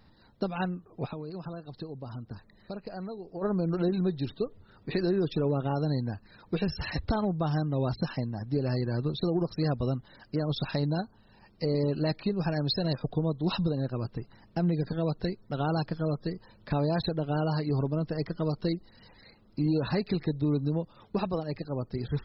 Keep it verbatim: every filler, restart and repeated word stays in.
طبعا waxa weeye wax laga qabtay u baahan tahay marka anagu oran mayno dhaliil ma jirto wixii dhaliil jira waa qaadanayna wixii saxitaan u baahanna waa saxayna hadii la yiraahdo sida ugu dhaqsiyaha badan ayaan u saxaynaa ee laakiin waxaan aaminsanahay xukuumaddu wax badan ay qabatay amniga ka qabatay dhaqaalaha ka qabatay kaabayaasha dhaqaalaha iyo horumarinta ay ka qabatay iyo haykalka dawladnimo wax badan ay ka qabatay